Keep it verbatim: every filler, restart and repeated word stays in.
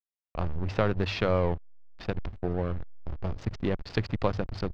Uh, we started the show, said it before, about sixty, sixty plus episodes